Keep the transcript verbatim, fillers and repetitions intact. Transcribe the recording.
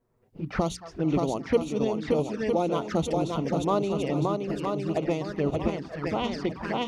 He trusts them to go on trips with him, so why not trust them with some of the money and money, advance their advance classic classic.